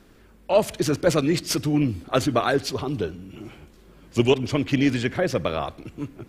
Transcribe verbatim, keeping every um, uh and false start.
Oft ist es besser, nichts zu tun, als überall zu handeln. So wurden schon chinesische Kaiser beraten.